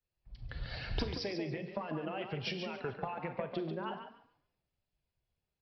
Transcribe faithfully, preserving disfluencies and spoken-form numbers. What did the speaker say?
Police say they did find the knife in Schumacher's pocket, but do not